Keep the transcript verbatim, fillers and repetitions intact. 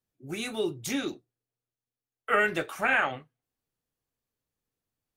we will do earn the crown